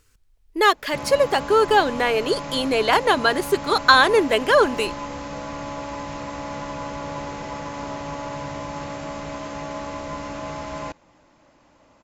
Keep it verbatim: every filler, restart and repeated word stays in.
నా ఖర్చులు తక్కువగా ఉన్నాయని ఈ నెల నా మనసుకు ఆనందంగా ఉంది.